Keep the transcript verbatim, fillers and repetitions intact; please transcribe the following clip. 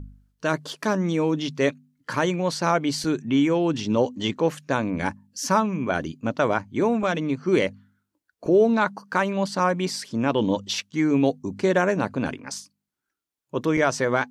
た期間に応じて介護サービス利用時の自己負担がさんわりまたはよんわりに増え、高額介護サービス費などの支給も受けられなくなります。お問い合わせは